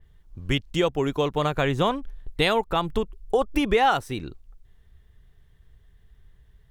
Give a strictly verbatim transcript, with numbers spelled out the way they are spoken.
বিত্তীয় পৰিকল্পনাকাৰীজন তেওঁৰ কামটোত অতি বেয়া আছিল